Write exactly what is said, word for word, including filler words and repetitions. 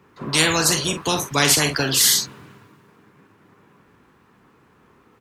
There was a heap of bicycles.